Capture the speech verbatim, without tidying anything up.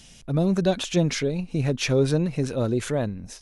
Among the Dutch gentry he had chosen his early friends.